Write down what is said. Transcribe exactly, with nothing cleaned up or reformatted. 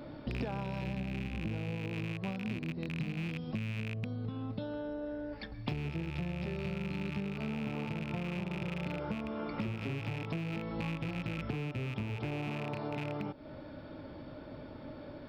died, no one needed me.